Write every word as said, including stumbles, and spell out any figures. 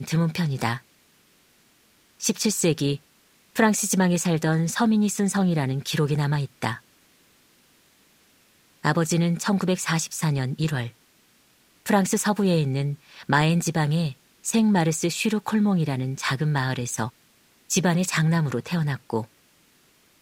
드문 편이다. 십칠 세기 프랑스 지방에 살던 서민이 쓴 성이라는 기록이 남아있다. 아버지는 천구백사십사 년 일월 프랑스 서부에 있는 마엔 지방의 생마르스 슈르콜몽이라는 작은 마을에서 집안의 장남으로 태어났고